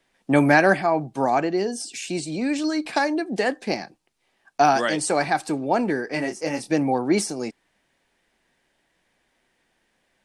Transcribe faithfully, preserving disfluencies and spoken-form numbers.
no matter how broad it is, she's usually kind of deadpan. Uh, right. And so I have to wonder, and it's, and it's been more recently,